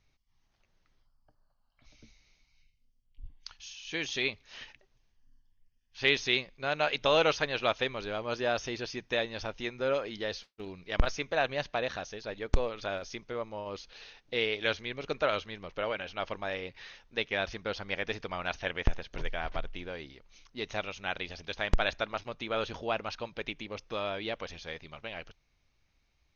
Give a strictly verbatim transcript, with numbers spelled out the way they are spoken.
Sí, sí. Sí, sí, no, no, y todos los años lo hacemos, llevamos ya seis o siete años haciéndolo y ya es un... Y además siempre las mismas parejas, ¿eh? O sea, yo, co- o sea, siempre vamos eh, los mismos contra los mismos, pero bueno, es una forma de, de quedar siempre los amiguetes y tomar unas cervezas después de cada partido y, y echarnos unas risas. Entonces también para estar más motivados y jugar más competitivos todavía, pues eso decimos, venga, pues